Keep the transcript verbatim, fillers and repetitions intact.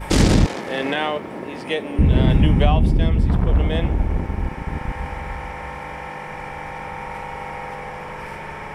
And now he's getting uh, new valve stems, he's putting them in.